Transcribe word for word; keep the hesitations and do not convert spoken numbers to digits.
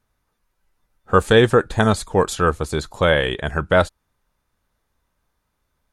Her favorite tennis court surface is clay, and her best